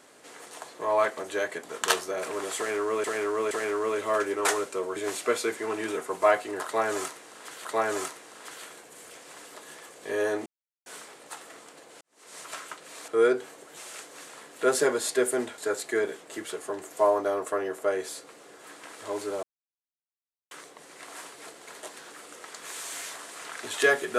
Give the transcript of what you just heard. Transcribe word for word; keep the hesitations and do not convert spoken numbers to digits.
So I like my jacket that does that. When it's raining really, raining really, raining really hard, you don't want it to, especially if you want to use it for biking or climbing, climbing. And hood does have it stiffened. That's good. It keeps it from falling down in front of your face. It holds it up. This jacket